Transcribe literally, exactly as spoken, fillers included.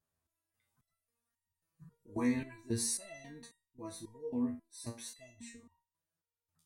where the sand was more substantial.